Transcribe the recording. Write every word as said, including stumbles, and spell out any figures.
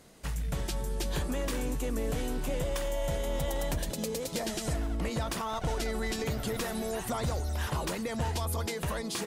Me linky, me linky, yeah. Yes, me a talk about the real linky. Them move fly out, and when them over so the friendship.